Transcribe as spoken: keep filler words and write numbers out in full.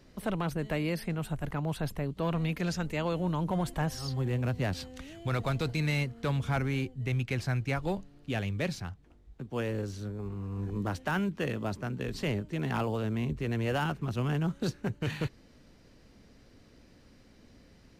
Hacer más detalles y nos acercamos a este autor, Mikel Santiago. Egunon, ¿cómo estás? Muy bien, gracias. Bueno, ¿cuánto tiene Tom Hardy de Mikel Santiago y a la inversa? Pues bastante, bastante, sí, tiene algo de mí, tiene mi edad, más o menos.